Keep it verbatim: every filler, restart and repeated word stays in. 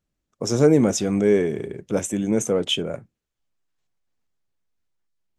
O sea, esa animación de plastilina estaba chida.